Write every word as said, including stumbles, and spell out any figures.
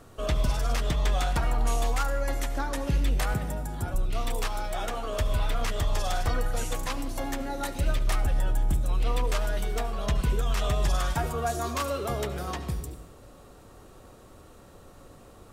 I'm all alone now.